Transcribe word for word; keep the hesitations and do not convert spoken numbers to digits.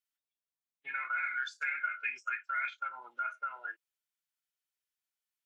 you know, that understand that things like thrash metal and death metal and